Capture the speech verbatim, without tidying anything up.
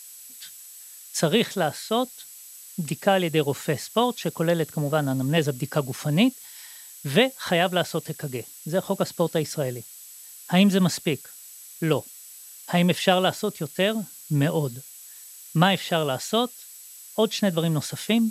צריך לעשות בדיקה על ידי רופא ספורט, שכוללת כמובן אנמנזה, בדיקה גופנית, וחייב לעשות אק"ג. זה חוק הספורט הישראלי. האם זה מספיק? לא. האם אפשר לעשות יותר? מאוד. מה אפשר לעשות? עוד שני דברים נוספים.